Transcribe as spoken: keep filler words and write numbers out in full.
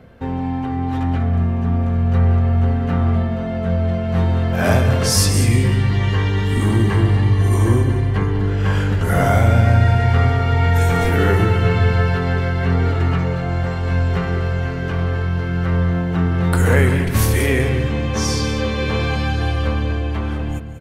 As you ride through, great fear